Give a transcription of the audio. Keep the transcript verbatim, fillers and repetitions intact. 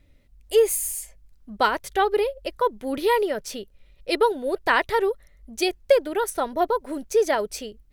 ଇସ୍, ବାଥ୍‌ଟବ୍‌ରେ ଏକ ବୁଢ଼ିଆଣୀ ଅଛି, ଏବଂ ମୁଁ ତା'ଠାରୁ ଯେତେ ଦୂର ସମ୍ଭବ ଘୁଞ୍ଚିଯାଉଛି।